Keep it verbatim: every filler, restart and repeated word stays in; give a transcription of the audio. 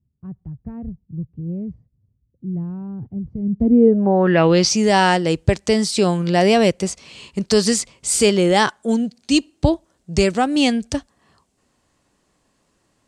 atacar lo que es la, el sedentarismo, la obesidad, la hipertensión, la diabetes, entonces se le da un tipo de herramienta